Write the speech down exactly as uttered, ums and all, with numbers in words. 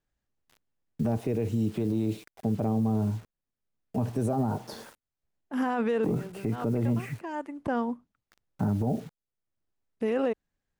da feira hippie ali comprar uma, um artesanato. Ah, beleza. Porque Não, quando a fica gente... marcado, então. Tá bom? Beleza.